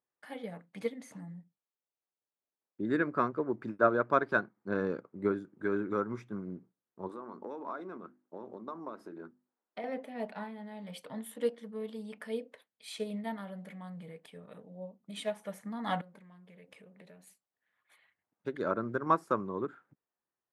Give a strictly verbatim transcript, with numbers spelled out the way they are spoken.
Karya, bilir misin onu? Bilirim kanka, bu pilav yaparken, eee, göz göz görmüştüm o zaman. O aynı mı? O ondan mı bahsediyorsun? Evet, evet, aynen öyle. İşte onu sürekli böyle yıkayıp şeyinden arındırman gerekiyor. O nişastasından arındırman gerekiyor biraz. Peki arındırmazsam ne olur?